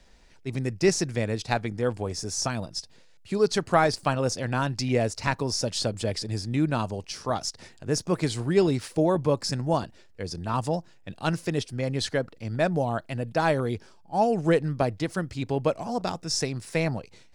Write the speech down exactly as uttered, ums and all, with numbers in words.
leaving the disadvantaged having their voices silenced. Pulitzer Prize finalist Hernan Diaz tackles such subjects in his new novel, Trust. Now, this book is really four books in one. There's a novel, an unfinished manuscript, a memoir, and a diary, all written by different people, but all about the same family.